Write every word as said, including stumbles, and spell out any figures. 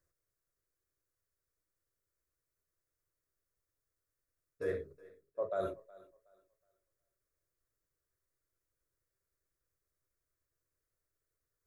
Sí, total.